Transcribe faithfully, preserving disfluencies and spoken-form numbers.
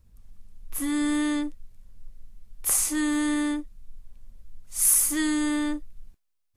z、c、s。